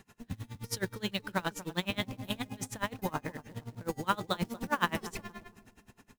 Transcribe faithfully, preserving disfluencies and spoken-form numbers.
circling across land and beside water where wildlife thrives.